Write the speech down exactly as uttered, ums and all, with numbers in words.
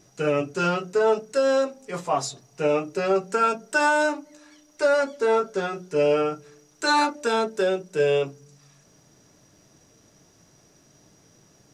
Tan, tan, tan, tan. Eu faço tan, tan, tan, tan, tan, tan, tan, tan, tan, tan, tan, tan.